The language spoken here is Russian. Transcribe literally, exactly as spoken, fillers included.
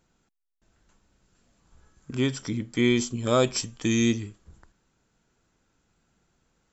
детские песни а четыре